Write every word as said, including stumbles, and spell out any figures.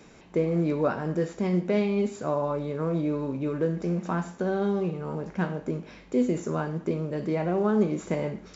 then you will understand best or you know you you learn things faster you know that kind of thing this is one thing the other one is that